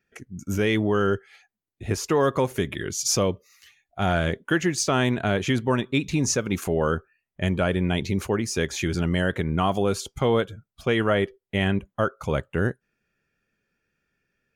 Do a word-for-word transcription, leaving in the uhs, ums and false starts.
they were historical figures. So uh, Gertrude Stein, uh, she was born in eighteen seventy-four and died in nineteen forty-six. She was an American novelist, poet, playwright, and art collector.